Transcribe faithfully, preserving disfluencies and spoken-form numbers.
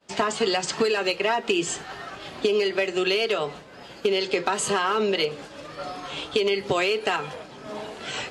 Estás en la escuela de gratis, y en el verdulero, y en el que pasa hambre, y en el poeta.